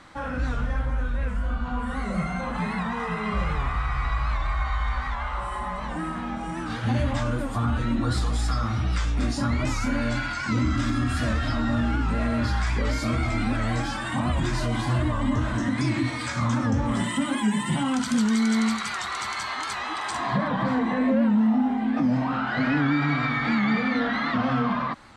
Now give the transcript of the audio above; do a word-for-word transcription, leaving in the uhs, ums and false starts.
Whistle sound, it's on my set. Niggas who said how many days, they're so fast. All these souls have my money beat. I'm the one fucking talking.